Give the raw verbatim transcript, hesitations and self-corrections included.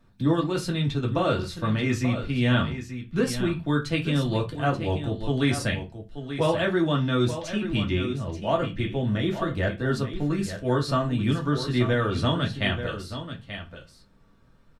You're listening to The Buzz from A Z P M. This week we're taking a look at local policing. While everyone knows T P D, a lot of people may forget there's a police force on the University of Arizona campus.